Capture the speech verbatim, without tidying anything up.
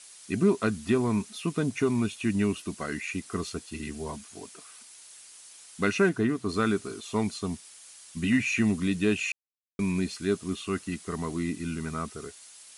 и был отделан с утонченностью, не уступающей красоте его обводов. Большая каюта, залитая солнцем, бьющим в глядящий след высокие кормовые иллюминаторы,